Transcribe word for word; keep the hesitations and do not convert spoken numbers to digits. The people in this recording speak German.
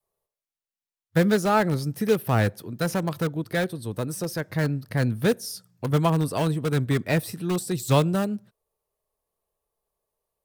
Wenn wir sagen, das ist 'n Titelfight und deshalb macht er gut Geld und so, dann ist das ja kein kein Witz und wir machen uns auch nicht über den B M F-Titel lustig, sondern